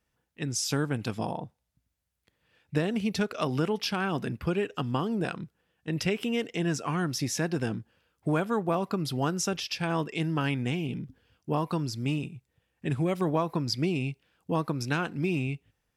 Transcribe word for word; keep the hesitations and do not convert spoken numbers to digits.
and servant of all. Then he took a little child and put it among them, and taking it in his arms, he said to them, Whoever welcomes one such child in my name welcomes me, and whoever welcomes me welcomes not me,